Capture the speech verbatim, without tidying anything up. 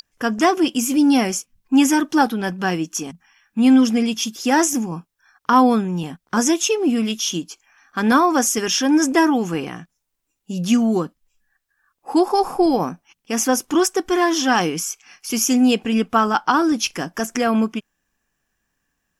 Когда вы, извиняюсь, мне зарплату надбавите? Мне нужно лечить язву? А он мне: а зачем ее лечить? Она у вас совершенно здоровая. Идиот! Хо-хо-хо! Я с вас просто поражаюсь. Все сильнее прилипала Аллочка к костлявому плечу.